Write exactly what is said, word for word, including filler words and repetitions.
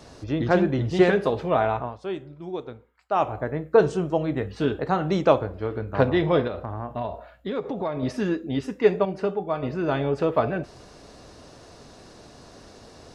已经开始领先，先走出来了啊。所以如果等大盘改天更顺风一点，是，哎，它的力道可能就会更大，肯定会的啊。哦，因为不管你是你是电动车，不管你是燃油车，反正。